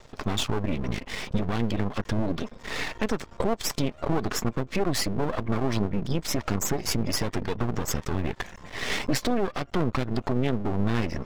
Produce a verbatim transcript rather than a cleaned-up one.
нашего времени, Евангелием от Иуды. Этот коптский кодекс на папирусе был обнаружен в Египте в конце семидесятых годов двадцатого века. Историю о том, как документ был найден